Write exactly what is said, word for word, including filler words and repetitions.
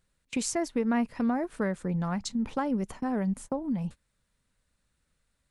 She says we may come over every night and play with her and Thorny.